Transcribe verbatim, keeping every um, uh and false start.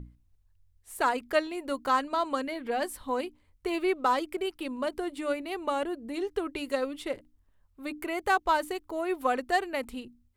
સાયકલની દુકાનમાં મને રસ હોય તેવી બાઇકની કિંમતો જોઈને મારું દિલ તૂટી ગયું છે. વિક્રેતા પાસે કોઈ વળતર નથી.